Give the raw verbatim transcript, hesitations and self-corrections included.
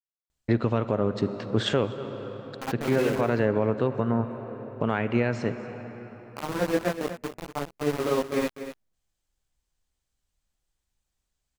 Recover করা উচিত, বুঝছো? তো কিভাবে করা যায় বলো তো, কোনো কোনো আইডিয়া আছে? আমরা যেটা করতে পারি হলো ওকে